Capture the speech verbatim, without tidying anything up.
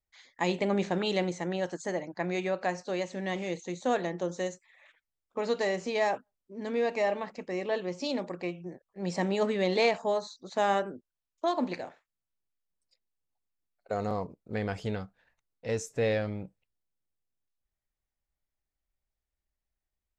Ahí tengo mi familia, mis amigos, etcétera. En cambio, yo acá estoy hace un año y estoy sola. Entonces, por eso te decía, no me iba a quedar más que pedirle al vecino, porque mis amigos viven lejos, o sea, todo complicado. Pero no, me imagino. Este,